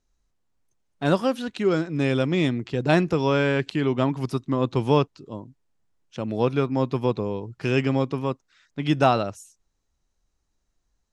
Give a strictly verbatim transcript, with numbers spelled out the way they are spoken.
אני לא חושב שזה כאילו נעלמים, כי עדיין אתה רואה כאילו גם קבוצות מאוד טובות, או שאמורות להיות מאוד טובות, או כרגע מאוד טובות, נגיד דאלאס.